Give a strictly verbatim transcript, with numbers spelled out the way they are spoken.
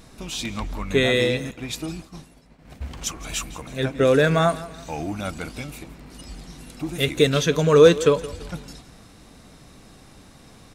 Sino con que el A D N prehistórico. Solo es un comentario. El problema o una advertencia. Es que no sé cómo lo he hecho.